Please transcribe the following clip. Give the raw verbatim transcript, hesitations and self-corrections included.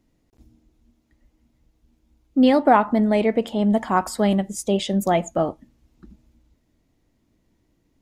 Neil Brockman later became the coxswain of the station's lifeboat.